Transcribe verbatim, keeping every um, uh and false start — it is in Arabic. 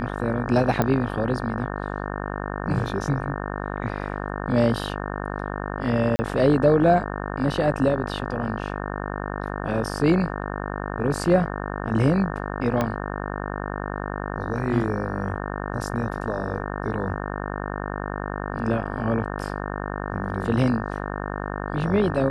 اختيارات؟ لا ده حبيبي الخوارزمي ده. ماشي اسأل. ماشي. آه في أي دولة نشأت لعبة الشطرنج؟ آه الصين، روسيا، الهند، إيران. والله آه، حاسس ان هي هتطلع ايران. لا غلط، أمال في إيه؟ الهند. مش اه بعيد أوي.